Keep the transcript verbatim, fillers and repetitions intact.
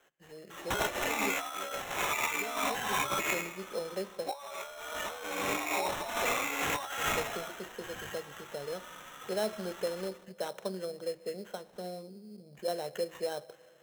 Nếu mà có dịch rất cần dịch ở đây phải c'est là qui me permet aussi d'apprendre l'anglais. C'est une façon via laquelle j'ai appris